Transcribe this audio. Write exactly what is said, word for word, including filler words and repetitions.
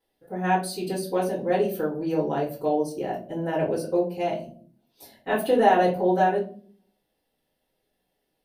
Perhaps she just wasn't ready for real life goals yet and that it was okay. After that, I pulled out a